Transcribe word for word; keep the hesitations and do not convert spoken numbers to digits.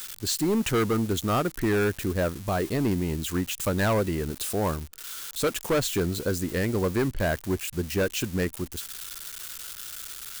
The steam turbine does not appear to have by any means reached finality in its form. Such questions as the angle of impact which the jet should make with the